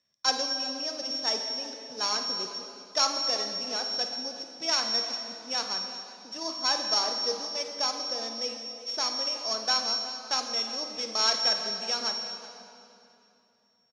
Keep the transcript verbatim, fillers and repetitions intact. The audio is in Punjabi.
ਐਲੂਮੀਨੀਅਮ ਰੀਸਾਈਕਲਿੰਗ ਪਲਾਂਟ ਵਿੱਚ ਕੰਮ ਕਰਨ ਦੀਆਂ ਸੱਚਮੁੱਚ ਭਿਆਨਕ ਸਥਿਤੀਆਂ ਹਨ ਜੋ ਹਰ ਵਾਰ ਜਦੋਂ ਮੈਂ ਕੰਮ ਕਰਨ ਲਈ ਸਾਹਮਣੇ ਆਉਂਦਾ ਹਾਂ ਤਾਂ ਮੈਨੂੰ ਬਿਮਾਰ ਕਰ ਦਿੰਦੀਆਂ ਹਨ।